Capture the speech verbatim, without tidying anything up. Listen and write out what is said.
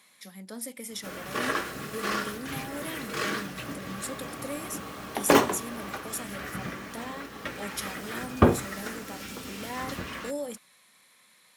Entonces, qué sé yo, por ahí, durante una hora entre nosotros tres, quizás haciendo las cosas de la facultad, o charlando sobre algo particular, o